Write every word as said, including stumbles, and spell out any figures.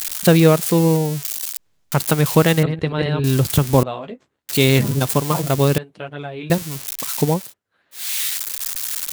ha habido harto, harta mejora en el tema de los transbordadores, que es la forma para poder entrar a la isla más cómoda.